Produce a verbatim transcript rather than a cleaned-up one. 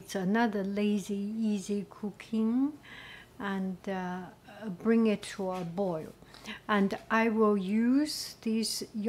It's another lazy, easy cooking, and uh, bring it to a boil. And I will use these